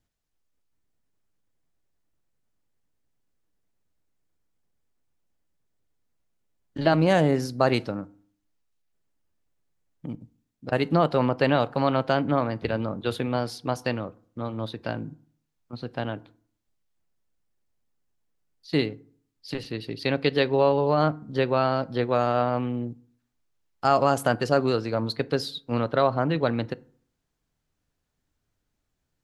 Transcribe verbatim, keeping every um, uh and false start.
La mía es barítono. Mm. Barí- no, tomo tenor, como no tan, no, mentiras, no, yo soy más, más tenor, no, no soy tan, no soy tan alto. Sí, sí, sí, sí, sino que llegó a, llegó a, llegó a, mm, a bastantes agudos, digamos que pues uno trabajando igualmente.